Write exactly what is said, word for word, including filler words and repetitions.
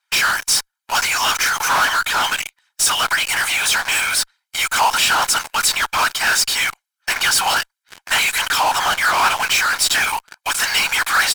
Shirts. Whether you love true crime or comedy, celebrity interviews or news, you call the shots on what's in your podcast queue. And guess what? Now you can call them on your auto insurance too with the Name Your Price